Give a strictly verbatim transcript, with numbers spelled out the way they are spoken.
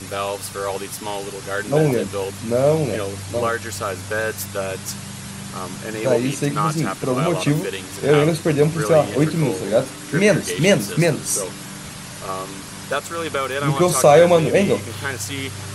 valves for all these small little garden beds and build não, you know, não. larger size beds that um, enable me to not have to buy a lot of fittings and have really integral menos, menos, menos. So um, that's really about it. I want to talk about you can kind of see